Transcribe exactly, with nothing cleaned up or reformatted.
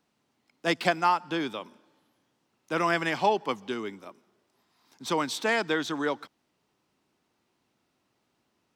They cannot do them. They don't have any hope of doing them. And so instead, there's a real